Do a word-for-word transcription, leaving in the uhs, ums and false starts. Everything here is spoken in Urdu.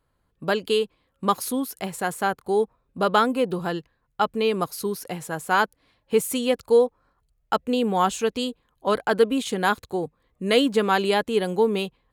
بلکہ مخصوص احساسات کو ببانگ دہل اپنے مخصوص احساسات، حسیت کو، اپنی معاشرتی اور ادبی شناخت کو نئی جمالیاتی رنگوں میں